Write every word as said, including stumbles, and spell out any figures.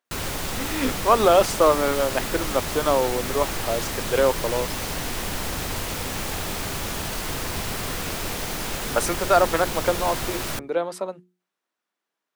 والله يا اسطى ن- نحترم نفسنا ونروح اسكندريه وخلاص. بس انت تعرف هناك مكان نقعد فيه في اسكندريه مثلا؟